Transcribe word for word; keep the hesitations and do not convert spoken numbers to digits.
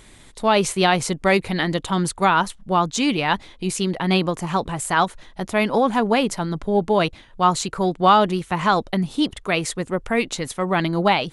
Twice the ice had broken under Tom's grasp, while Julia, who seemed unable to help herself, had thrown all her weight on the poor boy, while she called wildly for help and heaped Grace with reproaches for running away.